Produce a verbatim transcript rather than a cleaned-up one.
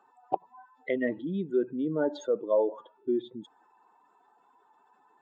Energie wird niemals verbraucht, höchstens